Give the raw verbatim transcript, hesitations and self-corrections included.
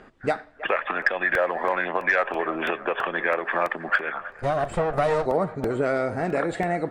Ja. Prachtig een kandidaat om Groningen kandidaat te worden, dus dat, dat gun ik haar ook van harte, moet ik zeggen. Ja, absoluut. Wij ook hoor. Dus uh, hè, daar is geen enkel